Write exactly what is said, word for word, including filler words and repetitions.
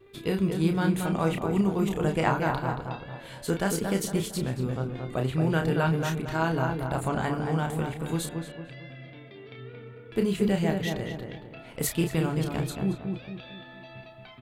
irgendjemand von euch beunruhigt oder geärgert hat, sodass ich jetzt nichts mehr höre, weil ich monatelang im Spital lag, davon einen Monat völlig bewusst, bin ich wiederhergestellt. Es geht mir noch nicht ganz gut.